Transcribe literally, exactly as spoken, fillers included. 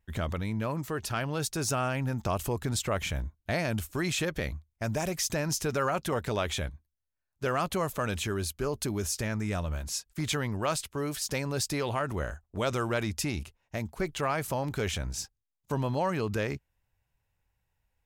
company known for timeless design and thoughtful construction and free shipping, and that extends to their outdoor collection. Their outdoor furniture is built to withstand the elements, featuring rust-proof stainless steel hardware, weather-ready teak, and quick-dry foam cushions. For Memorial Day,